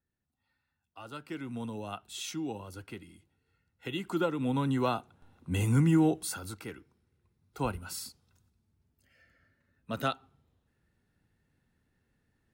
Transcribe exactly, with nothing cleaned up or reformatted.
あざける者は主をあざけり、へりくだる者には恵みを授けるとあります。また、